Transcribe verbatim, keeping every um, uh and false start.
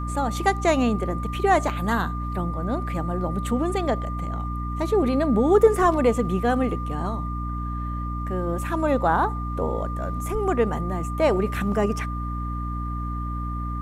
그래서 시각장애인들한테 필요하지 않아. 이런 거는 그야말로 너무 좁은 생각 같아요. 사실 우리는 모든 사물에서 미감을 느껴요. 그 사물과 또 어떤 생물을 만날 때 우리 감각이 자꾸